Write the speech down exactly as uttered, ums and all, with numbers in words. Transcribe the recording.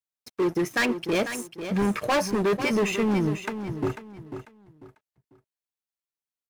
dispose de cinq pièces, dont trois sont dotées de cheminées.